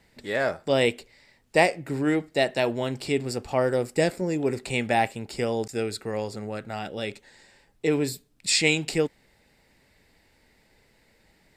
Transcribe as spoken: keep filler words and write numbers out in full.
Yeah. Like, that group that that one kid was a part of definitely would have came back and killed those girls and whatnot. Like, it was... Shane killed...